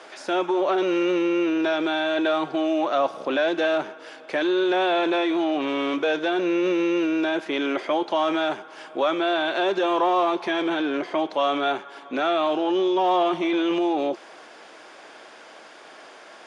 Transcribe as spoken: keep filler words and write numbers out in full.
يحسب أن ماله أخلده كلا لينبذن في الحطمة وما أدراك ما الحطمة نار الله الموقدة